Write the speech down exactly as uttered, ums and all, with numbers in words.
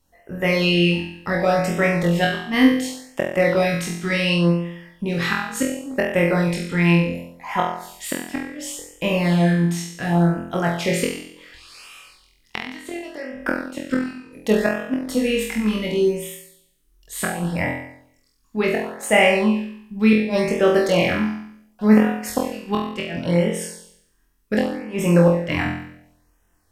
they are going to bring development, that they're going to bring new housing, that they're going to bring health centers and um, electricity. And to say that they're going to bring development to these communities, sign here, without saying we're going to build a dam, without explaining what dam is, without using the word dam.